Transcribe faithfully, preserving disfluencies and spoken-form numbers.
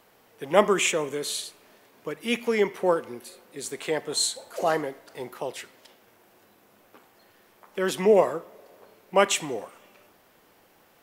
The numbers show this, but equally important is the campus climate and culture. There's more, much more.